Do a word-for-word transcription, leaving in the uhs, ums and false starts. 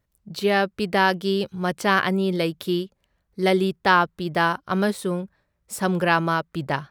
ꯖꯌꯄꯤꯗꯥꯒꯤ ꯃꯆꯥ ꯑꯅꯤ ꯂꯩꯈꯤ, ꯂꯂꯤꯇꯥꯄꯤꯗ ꯑꯃꯁꯨꯡ ꯁꯝꯒ꯭ꯔꯥꯃꯄꯤꯗ꯫